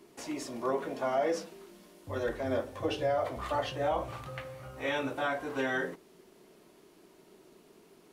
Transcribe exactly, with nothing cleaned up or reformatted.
See some broken ties where they're kind of pushed out and crushed out, and the fact that they're